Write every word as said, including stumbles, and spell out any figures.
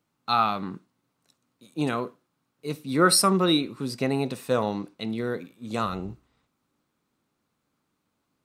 um, you know, if you're somebody who's getting into film and you're young,